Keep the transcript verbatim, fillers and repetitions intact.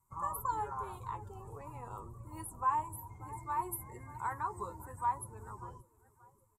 That's all I can't, I can't with him. His vice, his vice is our notebooks. His vice is our notebooks.